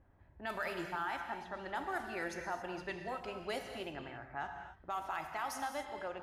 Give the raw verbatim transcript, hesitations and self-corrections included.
Number eighty-five comes from the number of years the company's been working with Feeding America. About five thousand of it will go to